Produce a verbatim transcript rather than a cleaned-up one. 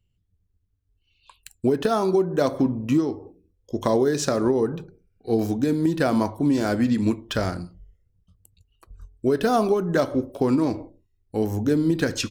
Wetanga odda ku ddyo ku Kaweesa Road ovuge mita amakumi abiri mu ttaano. Wetanga odda ku kkono ovuge mita